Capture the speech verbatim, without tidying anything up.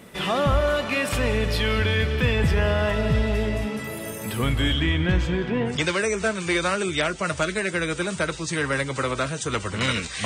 இந்த வேளையில் தான் இன்றைய நாளில் யாழ்ப்பாண பல்கலைக்கழகத்திலும் தடுப்பூசிகள் வழங்கப்படுவதாக சொல்லப்பட்டுள்ளது.